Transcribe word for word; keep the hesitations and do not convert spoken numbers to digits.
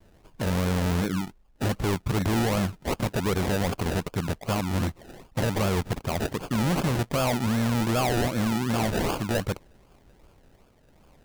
lepiej próbuję skategoryzować troszeczkę dokładnie rodzaje podcastów. I myślę, że to miało nam się